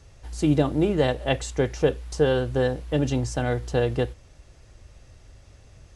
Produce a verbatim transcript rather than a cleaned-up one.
So you don't need that extra trip to the imaging center to get